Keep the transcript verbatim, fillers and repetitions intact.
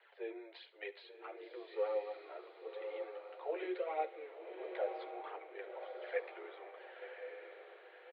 sind mit Aminosäuren, also Proteinen und Kohlenhydraten, und dazu haben wir noch eine Fettlösung.